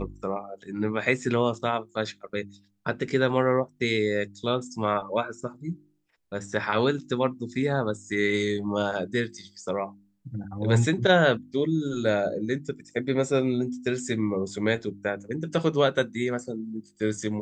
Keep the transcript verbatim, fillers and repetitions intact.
بصراحة، لأن بحس إن هو صعب فشخ حرفيا. حتى كده مرة رحت كلاس مع واحد صاحبي، بس حاولت برضه فيها، بس ما قدرتش بصراحة. هو بس انت بتقول اللي انت بتحب مثلا ان انت ترسم رسومات وبتاع، طب انت بتاخد وقت قد ايه مثلا ان انت ترسم